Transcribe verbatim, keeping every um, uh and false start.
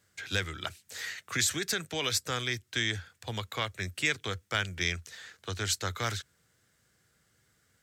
levyllä. Chris Whitten puolestaan liittyi Paul McCartneyn kiertuebändiin tuhatyhdeksänsataakahdeksankymmentä